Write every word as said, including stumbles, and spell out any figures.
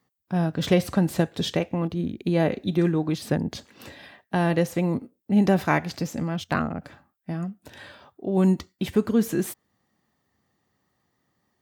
äh, Geschlechtskonzepte stecken und die eher ideologisch sind. Äh, deswegen hinterfrage ich das immer stark. Ja. Und ich begrüße es